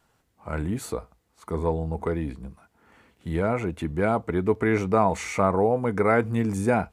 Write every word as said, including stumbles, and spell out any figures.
«Алиса», — сказал он укоризненно, — «я же тебя предупреждал, с шаром играть нельзя».